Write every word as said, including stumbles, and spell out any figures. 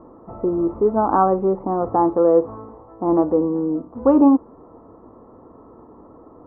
the seasonal allergies here in Los Angeles, and I've been waiting